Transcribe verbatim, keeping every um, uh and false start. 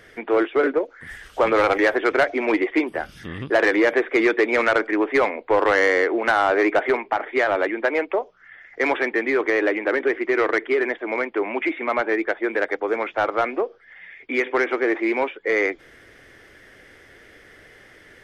todo el sueldo, cuando la realidad es otra y muy distinta. Uh-huh. La realidad es que yo tenía una retribución por eh, una dedicación parcial al ayuntamiento. Hemos entendido que el Ayuntamiento de Fitero requiere en este momento muchísima más dedicación de la que podemos estar dando, y es por eso que decidimos... Eh,